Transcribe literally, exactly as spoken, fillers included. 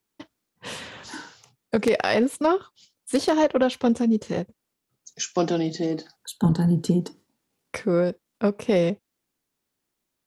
Okay, eins noch. Sicherheit oder Spontanität? Spontanität. Spontanität. Cool. Okay.